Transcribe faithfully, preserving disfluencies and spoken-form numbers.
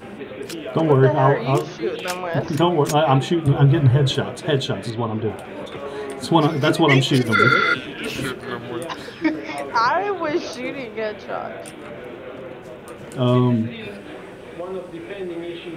Don't worry. I'll, I'll, shooting them with? Don't worry. I, I'm shooting. I'm getting headshots. Headshots is what I'm doing. That's what. I, that's what I'm shooting them with. I was shooting headshots. Um. One of defending issue